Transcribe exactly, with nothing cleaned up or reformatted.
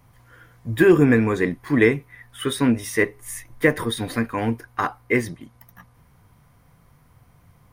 deux rue Mademoiselle Poulet, soixante-dix-sept, quatre cent cinquante à Esbly